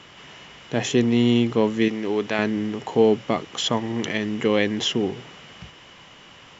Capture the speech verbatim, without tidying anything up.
Dhershini Govin Winodan Koh Buck Song and Joanne Soo